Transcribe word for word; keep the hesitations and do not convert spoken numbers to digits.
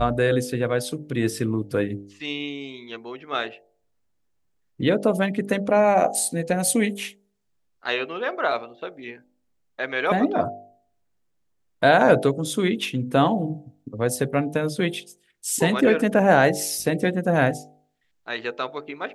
A D L C já vai suprir esse luto aí. Sim, é bom demais. E eu tô vendo que tem pra Nintendo Switch. Aí eu não lembrava, não sabia. É melhor pra Tem, tu? ó. É, eu tô com Switch, então vai ser pra Nintendo Switch. Pô, Cento e maneiro. oitenta reais, cento e oitenta reais. Aí já tá um pouquinho mais